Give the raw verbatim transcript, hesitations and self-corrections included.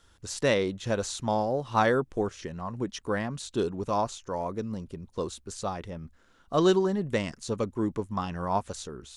The stage had a small, higher portion on which Graham stood with Ostrog and Lincoln close beside him, a little in advance of a group of minor officers.